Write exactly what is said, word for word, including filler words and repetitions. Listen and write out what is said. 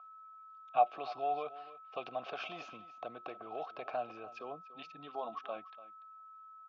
Abflussrohre sollte man verschließen, damit der Geruch der Kanalisation nicht in die Wohnung steigt.